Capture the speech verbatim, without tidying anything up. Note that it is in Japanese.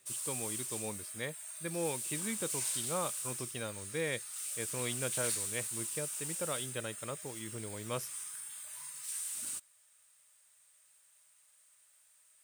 人もいると思うんですね。でも気づいた時がその時なので、えー、そのインナーチャイルドをね、向き合ってみたらいいんじゃないかなというふうに思います。